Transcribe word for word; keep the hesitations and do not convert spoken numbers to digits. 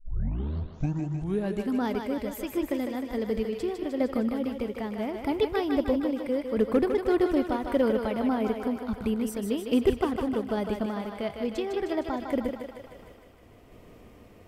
அதிகமா இருக்கு. ரசிகர்கள் எல்லாம் தளபதி விஜய் அவர்களை கொண்டாடிட்டு இருக்காங்க. கண்டிப்பா இந்த பொங்கலுக்கு ஒரு குடும்பத்தோடு போய் பார்க்கிற ஒரு படமா இருக்கும் அப்படின்னு சொல்லி எதிர்பார்ப்பும் ரொம்ப அதிகமா இருக்கு. விஜய் அவர்களை பார்க்கறது